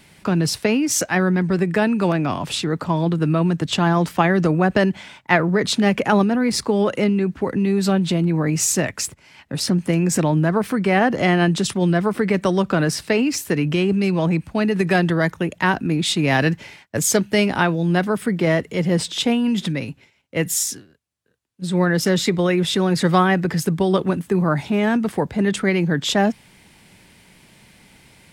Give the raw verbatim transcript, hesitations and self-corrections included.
on his face. I remember the gun going off, she recalled the moment the child fired the weapon at Rich Neck Elementary School in Newport News on January sixth. There's some things that I'll never forget, and I just will never forget the look on his face that he gave me while he pointed the gun directly at me, she added. That's something I will never forget. It has changed me. It's Miz Warner says she believes she only survived because the bullet went through her hand before penetrating her chest.